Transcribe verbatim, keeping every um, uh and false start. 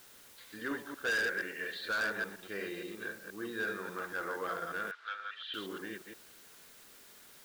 Luke Perry e Simon Kane guidano una carovana dal Missouri